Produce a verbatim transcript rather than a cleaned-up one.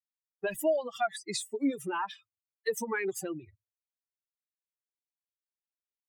Mijn volgende gast is voor u een vandaag en voor mij nog veel meer.